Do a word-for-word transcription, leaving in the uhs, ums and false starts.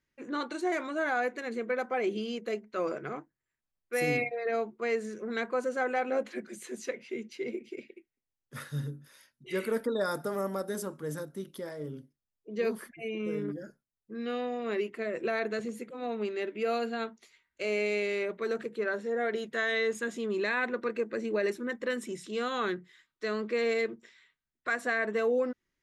nosotros habíamos hablado de tener siempre la parejita y todo, ¿no? Sí. Pero pues una cosa es hablarlo, otra cosa es ya que llegue. Yo creo que le va a tomar más de sorpresa a ti que a él. Yo Uf, ¿qué te creo, diga? no, Erika, la verdad sí estoy como muy nerviosa. Eh, pues lo que quiero hacer ahorita es asimilarlo, porque pues igual es una transición. Tengo que pasar de uno